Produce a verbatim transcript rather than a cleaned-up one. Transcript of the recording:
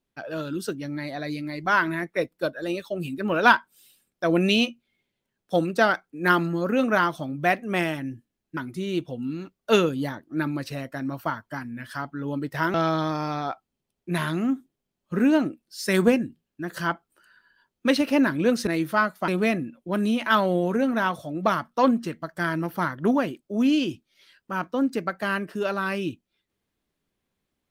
เออรู้สึกยังไงอะไรยังไงบ้างนะฮะเกร็ดเกิดอะไรเงี้ยคงเห็นกันหมดแล้วล่ะแต่วันนี้ผมจะนำเรื่องราวของแบทแมนหนังที่ผมเอออยากนำมาแชร์กันมาฝากกันนะครับรวมไปทั้งเอ่อหนังเรื่องเซเว่นนะครับไม่ใช่แค่หนังเรื่องในฟากเซเว่นวันนี้เอาเรื่องราวของบาปต้นเจ็ดประการมาฝากด้วยอุ้ยบาปต้นเจ็ดประการคืออะไร